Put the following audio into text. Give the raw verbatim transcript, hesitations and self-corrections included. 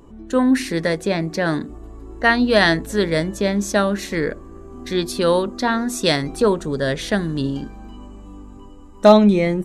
忠实的见证，甘愿自人间消逝，只求彰显救主的圣名。当年